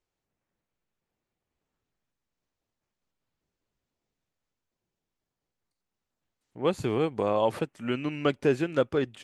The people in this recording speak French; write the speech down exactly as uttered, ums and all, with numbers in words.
Ouais, c'est vrai. Bah, en fait, le nom de McTavish n'a pas été